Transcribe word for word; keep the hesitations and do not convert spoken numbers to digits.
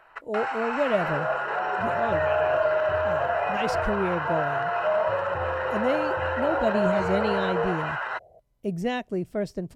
or, or whatever. Uh, nice career going. And they, nobody has any idea exactly, first and